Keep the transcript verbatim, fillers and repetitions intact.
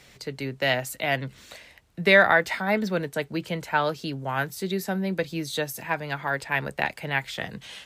to do this. And there are times when it's like we can tell he wants to do something, but he's just having a hard time with that connection.